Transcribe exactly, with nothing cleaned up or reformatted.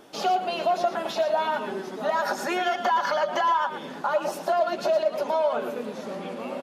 מראש הממשלה להחזיר את ההחלטה ההיסטורית של אתמול.